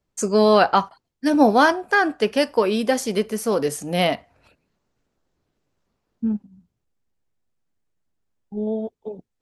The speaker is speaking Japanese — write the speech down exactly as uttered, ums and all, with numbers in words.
すごい。あ、でもワンタンって結構いい出汁出てそうですね。うん。おー